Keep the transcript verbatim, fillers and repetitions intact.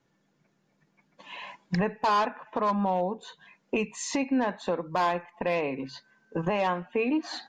The park promotes its signature bike trails, the Anthills